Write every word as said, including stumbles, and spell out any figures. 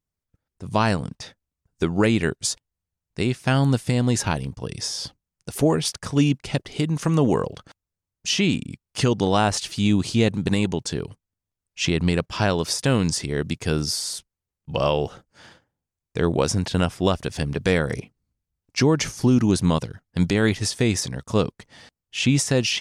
The Violent, the Raiders, they found the family's hiding place, the forest Khalib kept hidden from the world. She killed the last few he hadn't been able to. She had made a pile of stones here because, well, there wasn't enough left of him to bury. George flew to his mother and buried his face in her cloak. She said she